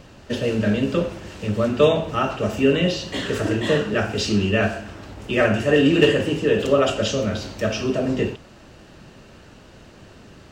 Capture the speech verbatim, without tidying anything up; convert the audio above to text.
el Ayuntamiento en cuanto a actuaciones que faciliten la accesibilidad y garantizar el libre ejercicio de todas las personas, de absolutamente